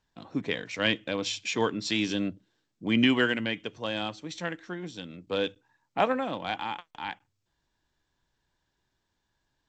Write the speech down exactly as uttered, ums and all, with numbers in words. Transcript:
who cares, right? That was shortened season. We knew we were going to make the playoffs. We started cruising, but I don't know. I, I, I